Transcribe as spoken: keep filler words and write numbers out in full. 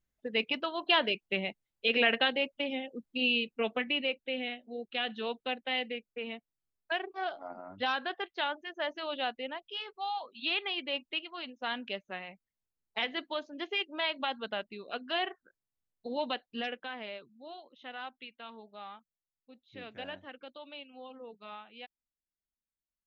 से देखे तो वो क्या देखते हैं, एक लड़का देखते हैं, उसकी प्रॉपर्टी देखते हैं, वो क्या जॉब करता है देखते हैं। पर हाँ ज्यादातर चांसेस ऐसे हो जाते हैं ना कि वो ये नहीं देखते कि वो इंसान कैसा है एज ए पर्सन। जैसे एक मैं एक बात बताती हूँ, अगर वो बत, लड़का है, वो शराब पीता होगा, कुछ ठीक है। गलत हरकतों में इन्वॉल्व होगा, या